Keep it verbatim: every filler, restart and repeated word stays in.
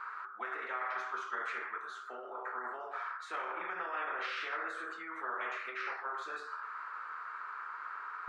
with a doctor's prescription, with his full approval. So even though I'm going to share this with you for educational purposes,